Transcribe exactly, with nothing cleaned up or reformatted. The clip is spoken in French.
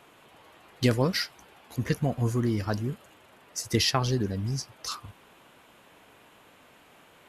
Gavroche, complètement envolé et radieux, s'était chargé de la mise en train.